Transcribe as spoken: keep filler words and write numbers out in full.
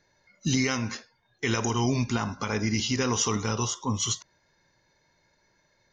Liang elaboró un plan para dirigir a los soldados con sus